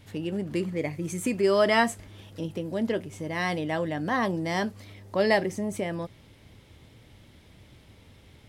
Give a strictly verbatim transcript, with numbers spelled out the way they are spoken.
seguir desde las diecisiete horas en este encuentro que será en el Aula Magna, con la presencia de